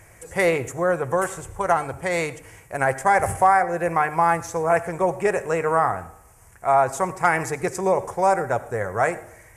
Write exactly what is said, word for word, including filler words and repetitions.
page, where the verse is put on the page, and I try to file it in my mind so that I can go get it later on. Uh, sometimes it gets a little cluttered up there, right?